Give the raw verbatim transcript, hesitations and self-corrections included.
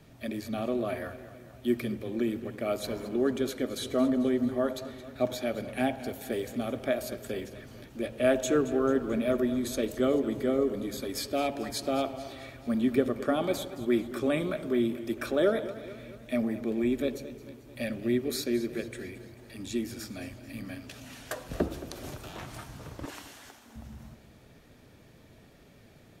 and he's not a liar. You can believe what God says. The Lord just give us strong and believing hearts, helps have an active faith, not a passive faith. That at your word, whenever you say go, we go. When you say stop, we stop. When you give a promise, we claim it, we declare it, and we believe it, and we will see the victory. In Jesus' name, amen.